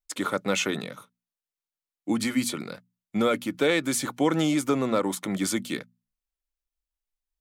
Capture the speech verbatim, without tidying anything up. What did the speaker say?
отношениях. Удивительно, но о Китае до сих пор не издано на русском языке.